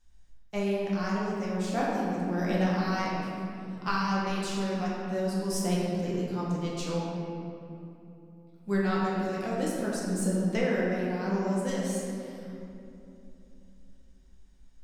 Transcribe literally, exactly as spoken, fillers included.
And I knew that they were struggling with where and I of I made sure, like, those will stay completely confidential. We're not gonna be like, "Oh, this person said that their main idol was this."